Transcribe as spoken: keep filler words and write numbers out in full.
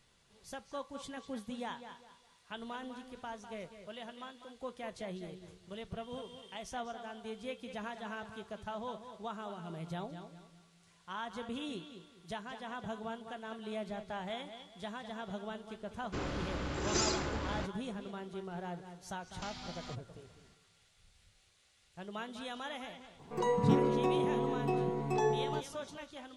सबको कुछ न कुछ दिया। हनुमान जी के पास गए, बोले हनुमान तुमको क्या चाहिए? बोले प्रभु ऐसा वरदान दीजिए कि जहाँ जहाँ आपकी कथा हो वहाँ वहाँ मैं जाऊं। आज भी जहाँ जहाँ भगवान का नाम लिया जाता है, जहाँ जहाँ भगवान की कथा होती है, वहाँ आज भी हनुमान जी महाराज साक्षात प्रकट होते हैं। हनुमान जी अमर है, चिरंजीवी है हनुमान जी। ये मत सोचना कि हनुमान